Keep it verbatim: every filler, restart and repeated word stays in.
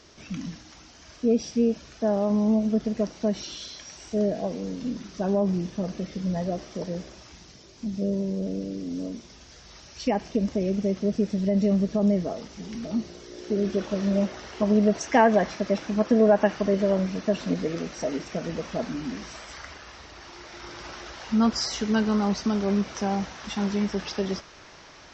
Jeśli to mógłby tylko ktoś z załogi Portu Siódmego, który był świadkiem tej egzekucji, czy wręcz ją wykonywał. No. Ci ludzie pewnie mogliby wskazać, chociaż po tylu latach podejrzewam, że też nie byli w stanie wskazać dokładnie miejsc. Noc z siódmego na ósmego lipca tysiąc dziewięćset czterdziestego